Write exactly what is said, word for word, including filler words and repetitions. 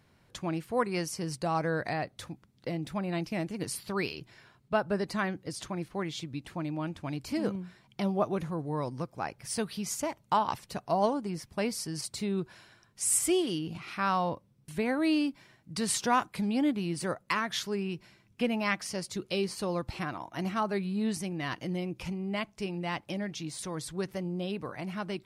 twenty forty is his daughter at tw- in twenty nineteen. I think it's three. But by the time it's twenty forty, she'd be twenty-one, twenty-two. Mm. And what would her world look like? So he set off to all of these places to see how very distraught communities are actually getting access to a solar panel and how they're using that and then connecting that energy source with a neighbor and how they